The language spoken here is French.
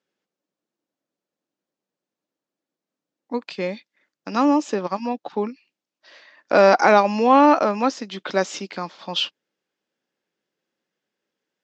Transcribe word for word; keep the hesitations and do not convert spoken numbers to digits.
OK. Non, non, c'est vraiment cool. Heu, alors moi, heu, moi, c'est du classique, hein, franchement.